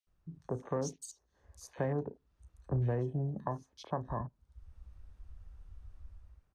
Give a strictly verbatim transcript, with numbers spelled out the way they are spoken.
The first failed invasion of Champa.